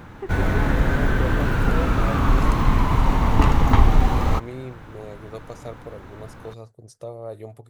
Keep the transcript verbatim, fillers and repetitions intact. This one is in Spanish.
A mí me ayudó a pasar por algunas cosas cuando estaba yo un poquito